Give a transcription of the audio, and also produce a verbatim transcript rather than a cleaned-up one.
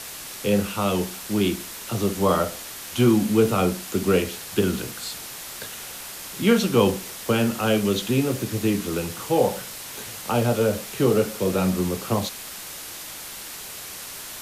in how we, as it were, do without the great buildings. Years ago, when I was Dean of the Cathedral in Cork, I had a curate called Andrew McCross.